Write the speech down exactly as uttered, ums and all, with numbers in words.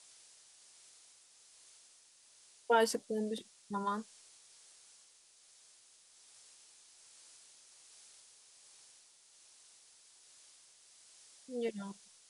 Bağışıklığın düştüğü zaman. Ya.